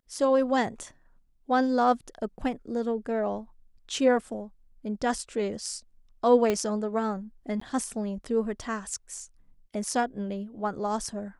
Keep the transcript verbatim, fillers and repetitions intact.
So it went. One loved a quaint little girl, cheerful, industrious, always on the run and hustling through her tasks, and suddenly one lost her.